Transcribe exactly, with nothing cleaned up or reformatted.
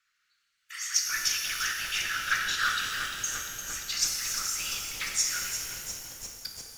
This is particularly true on children, such as Thistle Seed and Snowy Seeds.